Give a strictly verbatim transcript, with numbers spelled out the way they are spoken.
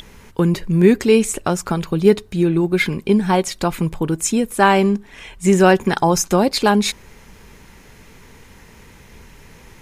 und möglichst aus kontrolliert biologischen Inhaltsstoffen produziert sein. Sie sollten aus Deutschland